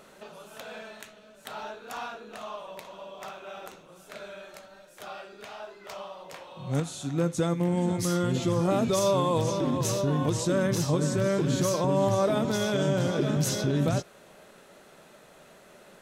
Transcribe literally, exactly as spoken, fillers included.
مثل تموم شهدا حسین حسین شعارمه